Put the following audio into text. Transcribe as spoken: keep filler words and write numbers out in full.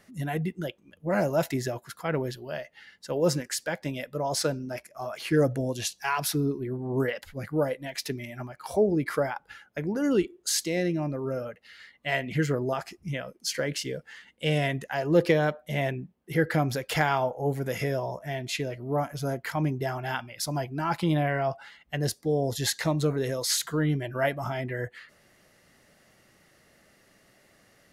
And I didn't like where I left these elk was quite a ways away. So I wasn't expecting it, but all of a sudden like uh, hear a bull just absolutely rip like right next to me. And I'm like, holy crap, like literally standing on the road. And here's where luck, you know, strikes you. And I look up and here comes a cow over the hill and she like runs like coming down at me. So I'm like knocking an arrow and this bull just comes over the hill screaming right behind her.